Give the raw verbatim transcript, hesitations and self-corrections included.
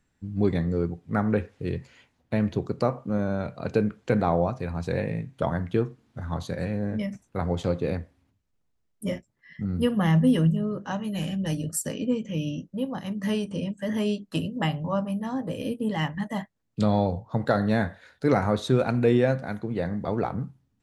mười ngàn người một năm đi, thì em thuộc cái top ờ, ở trên trên đầu á, thì họ sẽ chọn em trước và họ sẽ Dạ. làm hồ sơ cho em. Dạ. Ừ. Nhưng mà ví dụ như ở bên này em là dược sĩ đi, thì nếu mà em thi thì em phải thi chuyển bằng qua bên đó để đi làm hết ta? No, không cần nha. Tức là hồi xưa anh đi á, anh cũng dạng bảo lãnh.